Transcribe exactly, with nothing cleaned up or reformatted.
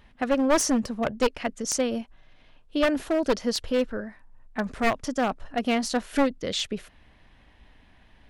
Having listened to what Dick had to say, he unfolded his paper and propped it up against a fruit dish before